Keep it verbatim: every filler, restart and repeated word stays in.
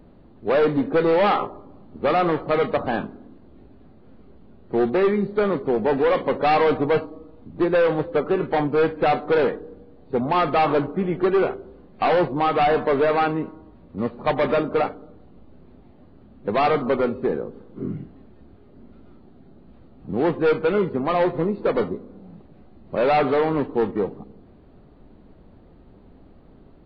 وای لیکلې وا زړه نو خبر تخم توبه ویستنو توبه ګوره پکارو چې بس دل یو مستقل پمپلیټ چاپ کړي چې ما دا غلطی لیکلې ده او اوس ما دا په ځواني نسخه بدل کړه عبارت بدل شي نو اوس دې ته نه چې مړ اوس نشته پدې پیدا ضرور نو کو کېو